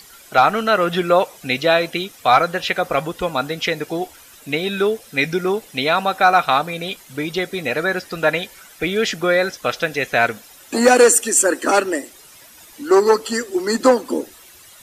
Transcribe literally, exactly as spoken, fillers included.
రానున్న రోజుల్లో నిజాయితీ, పారదర్శక ప్రభుత్వం అందించేందుకు నీళ్లు, నిధులు, నియామకాల హామీని బీజేపీ నెరవేరుస్తుందని పీయూష్ గోయల్ స్పష్టం చేశారు. టీఆర్ఎస్ की सरकार ने लोगों की उम्मीदों को